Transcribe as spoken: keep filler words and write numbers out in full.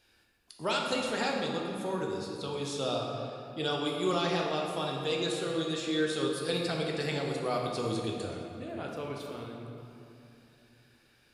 Rob, thanks for having me. Looking forward to this. It's always, uh, you know, we, you and I had a lot of fun in Vegas earlier this year, so it's anytime I get to hang out with Rob, it's always a good time. Yeah, it's always fun.